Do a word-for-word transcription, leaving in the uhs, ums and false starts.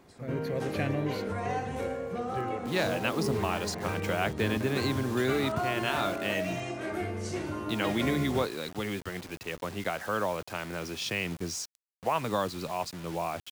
uh, to other channels. Dude. Yeah, and that was a modest contract, and it didn't even really pan out. And you know, we knew he was like what he was bringing to the table, and he got hurt all the time, and that was a shame because Juan Lagares was awesome to watch.